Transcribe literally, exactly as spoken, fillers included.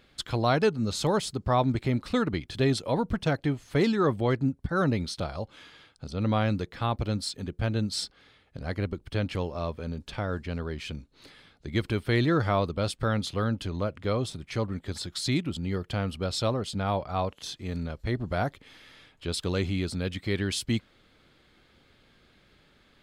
collided and the source of the problem became clear to me. Today's overprotective, failure-avoidant parenting style has undermined the competence, independence, and academic potential of an entire generation. The Gift of Failure, How the Best Parents Learn to Let Go So the Children Can Succeed, was a New York Times bestseller. It's now out in uh, paperback. Jessica Lahey is an educator, speaker.